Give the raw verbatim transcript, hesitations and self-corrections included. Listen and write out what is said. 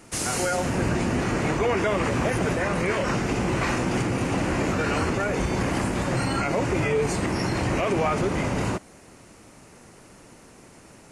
Well, we're going down a heck of a downhill. But on the brake. I hope he is. Otherwise, we'll be